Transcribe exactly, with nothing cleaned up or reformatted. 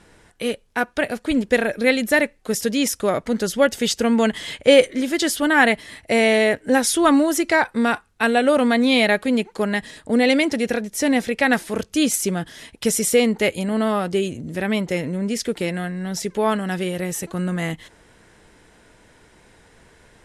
E appre- quindi per realizzare questo disco, appunto Swordfish Trombone, e gli fece suonare eh, la sua musica ma alla loro maniera, quindi con un elemento di tradizione africana fortissima che si sente in uno dei, veramente in un disco che non, non si può non avere, secondo me.